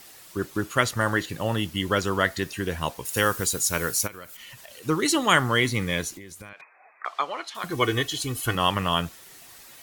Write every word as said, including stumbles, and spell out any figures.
Re- repressed memories can only be resurrected through the help of therapists, et cetera, et cetera. The reason why I'm raising this is that I want to talk about an interesting phenomenon